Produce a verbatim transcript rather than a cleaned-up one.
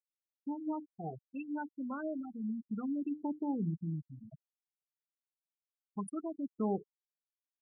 小学校見学前までに広めることを求めています。子育てと